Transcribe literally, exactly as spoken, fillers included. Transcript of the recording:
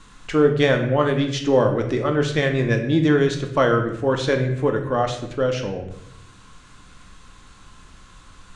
Enter again, one at each door, with the understanding that neither is to fire before setting foot across the threshold.